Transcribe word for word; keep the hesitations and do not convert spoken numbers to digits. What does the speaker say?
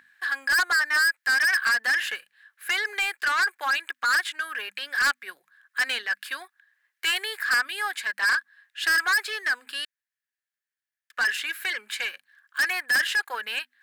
હંગામાના તરણ આદર્શે ફિલ્મને ત્રણ પોઈન્ટ પાંચનું રેટિંગ આપ્યું અને લખ્યું, તેની ખામીઓ છતાં શર્માજી નમકી સ્પર્શી ફિલ્મ છે અને દર્શકોને